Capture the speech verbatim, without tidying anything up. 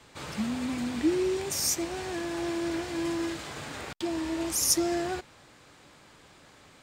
Kan bisa rasa